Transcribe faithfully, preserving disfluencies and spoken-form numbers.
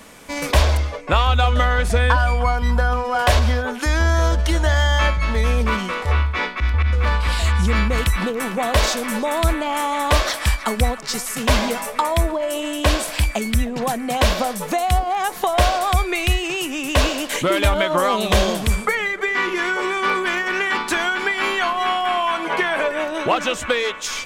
Lord of mercy. I wonder why you're looking at me. You make me want you more now. I want you, see you always, and you are never there for me. Girl, you make wrong move. Baby, you really turn me on, girl. What's your speech?